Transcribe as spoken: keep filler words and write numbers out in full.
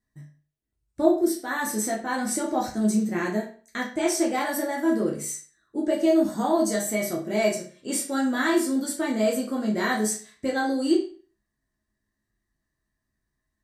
Poucos passos separam seu portão de entrada até chegar aos elevadores. O pequeno hall de acesso ao prédio expõe mais um dos painéis encomendados pela Louis